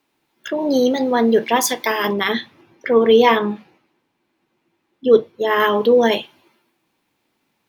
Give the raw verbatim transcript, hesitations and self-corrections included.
พรุ่งนี้มันวันหยุดราชการนะ รู้ริยัง หยุดยาวด้วย